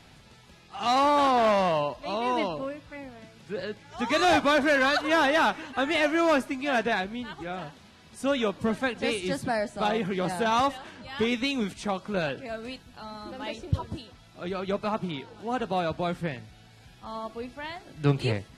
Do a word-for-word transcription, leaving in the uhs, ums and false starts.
Oh, maybe oh. with boyfriend, right? Together oh. with boyfriend, right? Yeah, yeah. I mean, everyone was thinking like that. I mean, yeah. So your perfect date just, is just by yourself, by yourself yeah. Yeah. bathing with chocolate. Yeah, with uh, my puppy. Oh, your, your puppy. What about your boyfriend? Uh, boyfriend? Don't care.